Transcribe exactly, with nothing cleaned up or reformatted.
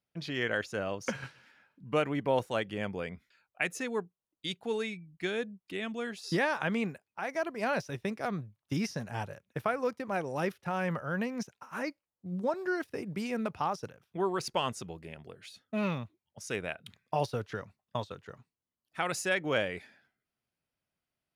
differentiate ourselves, but we both like gambling. I'd say we're equally good gamblers. Yeah, I mean, I got to be honest. I think I'm decent at it. If I looked at my lifetime earnings, I wonder if they'd be in the positive. We're responsible gamblers. Mm. I'll say that. Also true. Also true. How to segue.